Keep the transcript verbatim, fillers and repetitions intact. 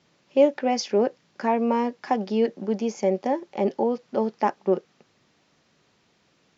Hillcrest Road Karma Kagyud Buddhist Centre and Old Toh Tuck Road